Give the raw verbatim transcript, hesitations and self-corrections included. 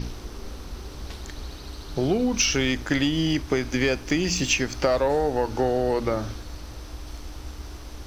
Лучшие клипы две тысячи второго года.